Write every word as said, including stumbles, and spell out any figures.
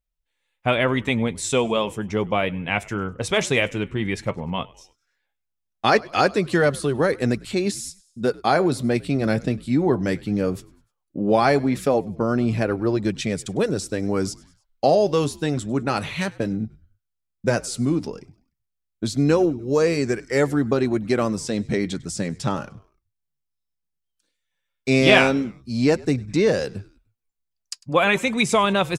how everything went so well for Joe Biden after, especially after the previous couple of months. I, I think you're absolutely right. And the case that I was making, and I think you were making, of why we felt Bernie had a really good chance to win this thing was all those things would not happen that smoothly. There's no way that everybody would get on the same page at the same time. And yeah. yet they did. Well, and I think we saw enough,